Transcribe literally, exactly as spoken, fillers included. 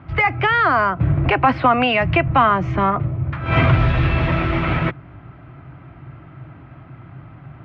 De acá. ¿Qué pasó, amiga? ¿Qué pasa?